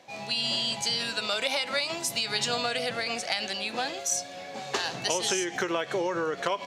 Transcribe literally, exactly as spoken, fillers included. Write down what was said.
We do the Motorhead rings, the original Motorhead rings and the new ones. Uh, this also, is... you could like order a cup